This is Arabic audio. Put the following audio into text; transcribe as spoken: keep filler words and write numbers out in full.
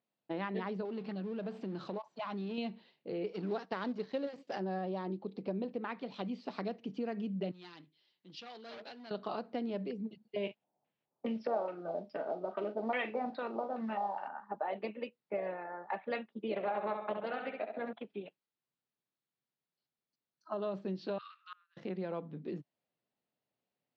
يعني عايزة أقول لِك أنا لولا بس إن خلاص يعني إيه، آآ الوقت عندي خلص، أنا يعني كنت كمّلت معاكِ الحديث في حاجات كتيرة جدًا يعني. إن شاء الله يبقى لنا لقاءات تانية بإذن الله. إن شاء الله، إن شاء الله. خلاص المرّة الجاية إن شاء الله لمّا هابقى أجيب لِك أفلام كتير بقى، هابقى محضّرة لِك أفلام كتير. خلاص إن شاء الله، على خير يا رب بإذن